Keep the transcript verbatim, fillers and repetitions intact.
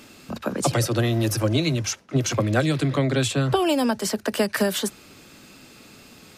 odpowiedź. A państwo do niej nie dzwonili, nie, przy, nie przypominali o tym kongresie? Paulina Matysek, tak jak wszyscy